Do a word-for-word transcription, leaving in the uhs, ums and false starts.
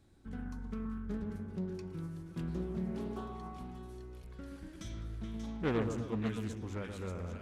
Bé, doncs, un cop més disposats a